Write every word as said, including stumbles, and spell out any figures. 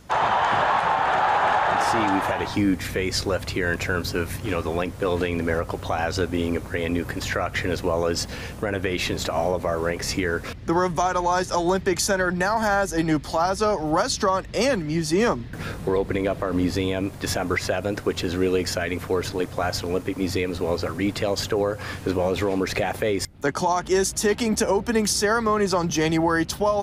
See, we've had a huge facelift here in terms of, you know, the Link building, the Miracle Plaza being a brand new construction, as well as renovations to all of our rinks here. The revitalized Olympic Center now has a new plaza, restaurant, and museum. We're opening up our museum December seventh, which is really exciting for us, Lake Placid Olympic Museum, as well as our retail store, as well as Romer's Cafes. The clock is ticking to opening ceremonies on January twelfth.